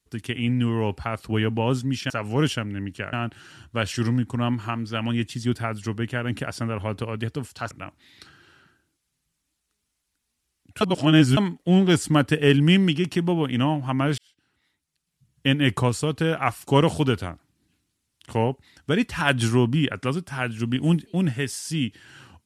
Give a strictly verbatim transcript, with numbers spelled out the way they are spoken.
که این نورو پثوی باز میشن، تصورش هم نمی‌کردن و شروع میکنم همزمان یه چیزی رو تجربه کردن که اصلا در حالت عادی حتی تصدم تو بخونه زم. اون قسمت علمی میگه که بابا اینا همش انعکاسات افکار خودتن، خب ولی تجربی، اطلاعات تجربی، اون اون حسی،